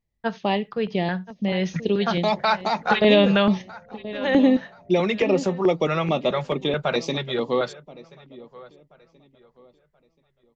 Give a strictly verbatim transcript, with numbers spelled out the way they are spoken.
A Falco y ya, me destruyen. Pero no. La única razón por la cual no nos mataron fue que aparece en el videojuego.